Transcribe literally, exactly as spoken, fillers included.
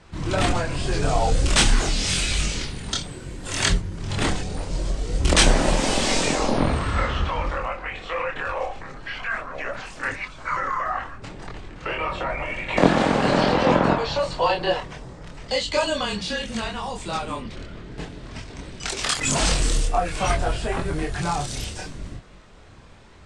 浪漫是楼。Das Totem hat mich zurückgerufen. Sterben jetzt nicht. Benutze ein Medikit. Ich habe Beschuss, Freunde. Ich gönne meinen Schilden eine Aufladung. Allvater, schenke mir Klarsicht.